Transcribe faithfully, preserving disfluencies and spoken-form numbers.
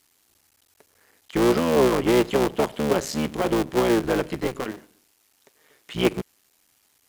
Toujours, il était au torteau assis près au poêle de la petite école. Puis il